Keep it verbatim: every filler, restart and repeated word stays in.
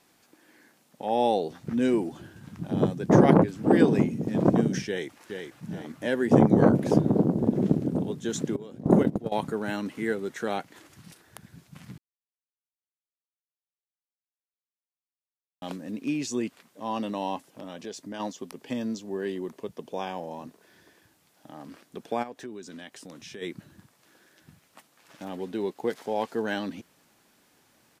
all new. Uh, the truck is really in new shape. shape. Um, everything works. We'll just do a quick walk around here of the truck. Um, and easily on and off, uh, just mounts with the pins where you would put the plow on. Um, the plow too is in excellent shape. Uh, we'll do a quick walk around here.